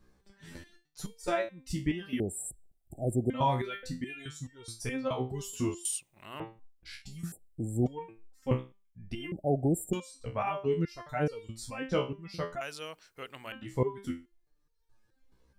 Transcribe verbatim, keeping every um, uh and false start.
Zu Zeiten Tiberius, also genauer gesagt Tiberius Julius Caesar Augustus, ja, Stiefsohn von dem Augustus, war römischer Kaiser, also zweiter römischer Kaiser. Hört nochmal in die Folge zu